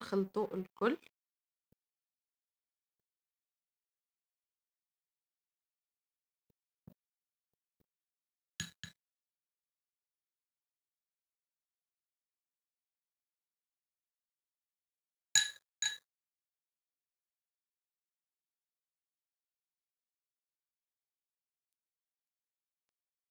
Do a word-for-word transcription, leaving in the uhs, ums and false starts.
خلطوا الكل.